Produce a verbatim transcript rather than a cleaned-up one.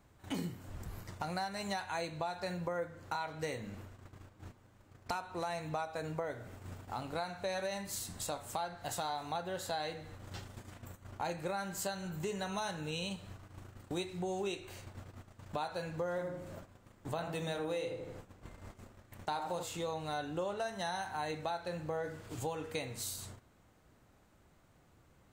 Ang nanay niya ay Battenberg-Arden. Top line Battenberg. Ang grandparents sa, fad, sa mother side ay grandson din naman ni Witbowick, Battenberg van der Merwe. Tapos yung uh, lola niya ay Battenberg-Volkens.